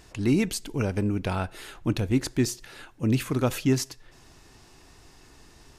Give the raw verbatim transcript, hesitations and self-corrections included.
lebst oder wenn du da unterwegs bist und nicht fotografierst,